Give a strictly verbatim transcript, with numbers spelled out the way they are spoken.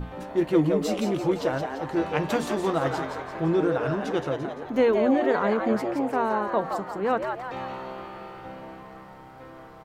이렇게 움직임이 보이지 않, 그 안철수 후보는 아직 오늘은 안 움직였다고요? 네, 오늘은 아예 공식 행사가 없었고요.